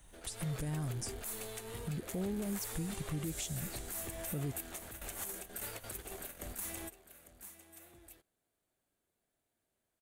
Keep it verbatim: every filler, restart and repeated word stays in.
and bounds, and always beat the predictions of the